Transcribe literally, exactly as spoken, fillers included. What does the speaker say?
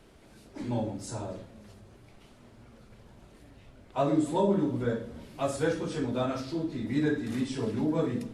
novom caru. Ali u slovu ljubve, a sve što ćemo danas čuti i vidjeti, bit će o ljubavi